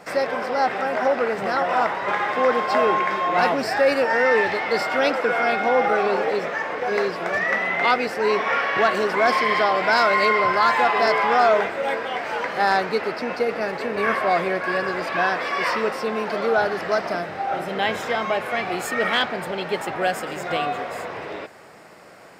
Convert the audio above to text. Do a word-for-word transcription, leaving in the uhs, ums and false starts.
Seconds left. Frank Holberg is now up four to two. Wow. Like we stated earlier, the, the strength of Frank Holberg is, is, is obviously what his wrestling is all about, and able to lock up that throw and get the two takedown, two near fall here at the end of this match. We'll see what Simeon can do out of this blood time. It was a nice job by Frank, but you see what happens when he gets aggressive. He's dangerous.